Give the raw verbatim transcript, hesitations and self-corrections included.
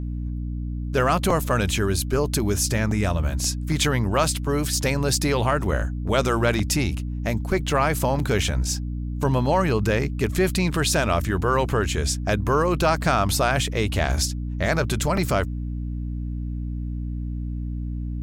Their outdoor furniture is built to withstand the elements, featuring rust-proof stainless steel hardware, weather-ready teak, and quick-dry foam cushions. For Memorial Day, get fifteen percent off your Burrow purchase at burrow.com slash ACAST and up to twenty-five percent